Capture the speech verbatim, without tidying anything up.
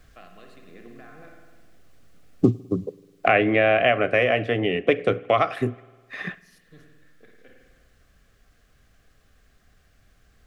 Anh em là thấy anh suy nghĩ tích cực quá.